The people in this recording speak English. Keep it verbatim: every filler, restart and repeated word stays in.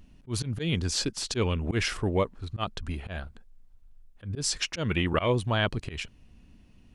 It was in vain to sit still and wish for what was not to be had, and this extremity roused my application.